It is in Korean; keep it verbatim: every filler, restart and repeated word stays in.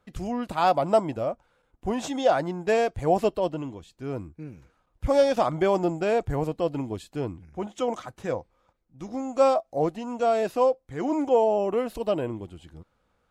둘 다 만납니다. 본심이 아닌데 배워서 떠드는 것이든 음. 평양에서 안 배웠는데 배워서 떠드는 것이든 음. 본질적으로 같아요. 누군가 어딘가에서 배운 거를 쏟아내는 거죠 지금.